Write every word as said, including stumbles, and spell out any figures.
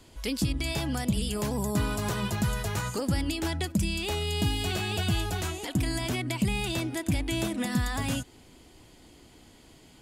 tunchide maniyo gobani madabti halka laga dhaxleen dadka dheernay